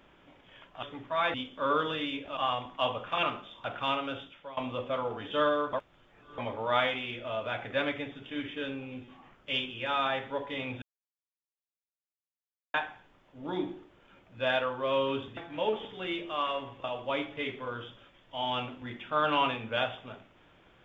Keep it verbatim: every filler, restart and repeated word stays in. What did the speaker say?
uh, comprised the early um, of economists, economists from the Federal Reserve, from a variety of academic institutions, A E I, Brookings. That group that arose mostly of uh, white papers on return on investment.